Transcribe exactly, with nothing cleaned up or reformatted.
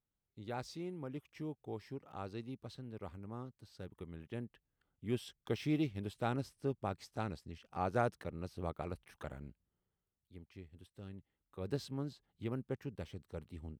یاسیٖن مٔلِک چھُ کٲشُر آزٲدی پسند رہنُما تہٕ سٲبقہٕ مِلٹنٹ یُس کٔشیٖر ہندوستانس تہٕ پٲکِستانس نِش آزاد کرنس وکالت چھُ کران یِم چھِ ہندوستٲنی قٲدس منٛز یِمن پٮ۪ٹھ چھُ دہشت گردی ہُنٛد